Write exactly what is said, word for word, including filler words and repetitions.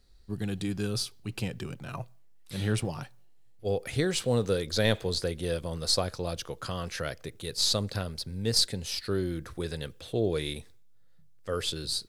we're going to do this. We can't do it now. And here's why. Well, here's one of the examples they give on the psychological contract that gets sometimes misconstrued with an employee versus